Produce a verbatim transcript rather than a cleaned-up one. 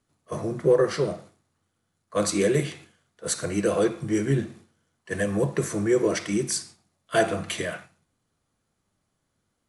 Ein Hund war er schon. Ganz ehrlich, das kann jeder halten, wie er will. Denn ein Motto von mir war stets, I don't care.